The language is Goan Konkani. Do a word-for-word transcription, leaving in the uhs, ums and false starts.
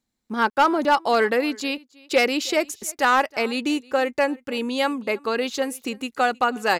म्हाका म्हज्या ऑर्डरीची CherishX star LED curtain premium decoration स्थिती कळपाक जाय